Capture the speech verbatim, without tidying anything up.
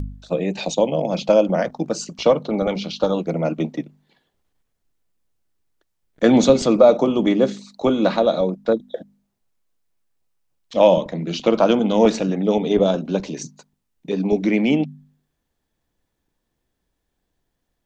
طاقية حصانة وهشتغل معاكم، بس بشرط ان انا مش هشتغل غير مع البنت دي. المسلسل بقى كله بيلف كل حلقة والتانية. اه كان بيشترط عليهم ان هو يسلم لهم ايه بقى، البلاك ليست، المجرمين.